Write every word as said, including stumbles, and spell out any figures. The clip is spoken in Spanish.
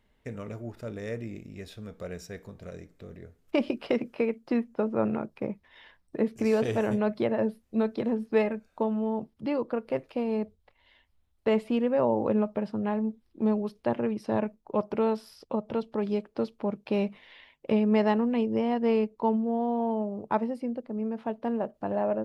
que no les gusta leer y, y eso me parece contradictorio. Qué, qué chistoso, ¿no? Que escribas, pero Sí, no quieras, no quieras ver cómo, digo, creo que, que te sirve o en lo personal me gusta revisar otros, otros proyectos porque eh, me dan una idea de cómo, a veces siento que a mí me faltan las palabras